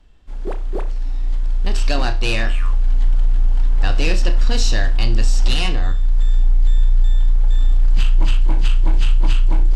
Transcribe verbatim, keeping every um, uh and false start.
Let's go up there. Now there's the pusher and the scanner.